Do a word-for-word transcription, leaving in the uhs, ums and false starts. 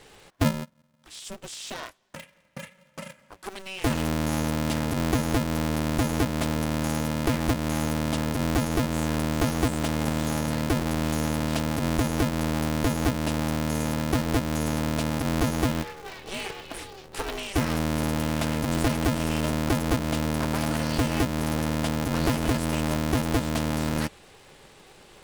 Super shot. I'm coming in.